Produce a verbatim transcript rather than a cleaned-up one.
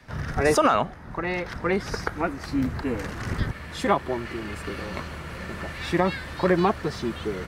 あれそうなの？これこれまず敷いてシュラポンって言うんですけど、なんかシュラこれマット敷いて